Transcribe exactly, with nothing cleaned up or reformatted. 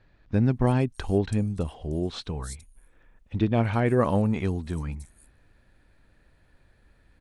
Then the bride told him the whole story, and did not hide her own ill-doing.